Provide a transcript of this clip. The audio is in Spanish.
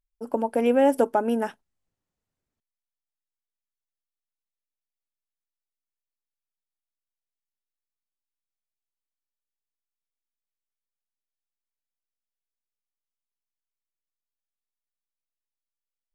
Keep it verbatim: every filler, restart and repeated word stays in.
como que liberas dopamina.